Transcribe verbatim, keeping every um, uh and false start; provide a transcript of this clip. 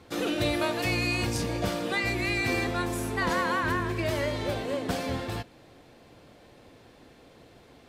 네 맘을 잊지 매일 맘